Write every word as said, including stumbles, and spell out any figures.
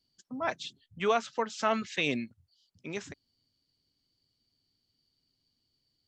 Much. You ask for something. En este